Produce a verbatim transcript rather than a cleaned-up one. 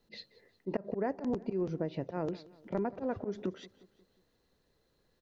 decorat amb motius vegetals, remata la construcció.